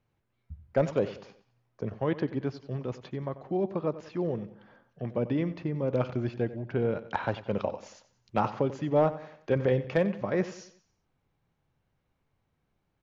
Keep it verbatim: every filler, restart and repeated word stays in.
Ganz recht, denn heute geht es um das Thema Kooperation. Und bei dem Thema dachte sich der Gute, ah, ich bin raus. Nachvollziehbar, denn wer ihn kennt, weiß,